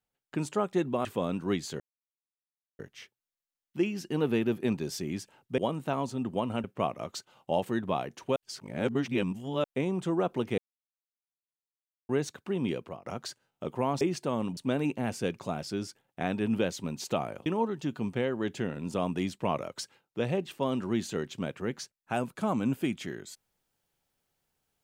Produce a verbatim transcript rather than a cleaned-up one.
constructed by Fund Research. These innovative indices, one thousand one hundred products offered by twelve aim to replicate risk premia products across based on many asset classes and investment styles. In order to compare returns on these products, the hedge fund research metrics have common features.